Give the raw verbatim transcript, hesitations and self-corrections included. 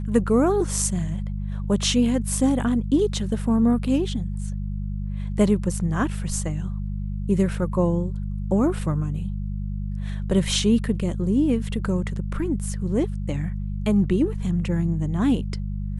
The girl said what she had said on each of the former occasions, that it was not for sale, either for gold or for money. But if she could get leave to go to the prince who lived there and be with him during the night,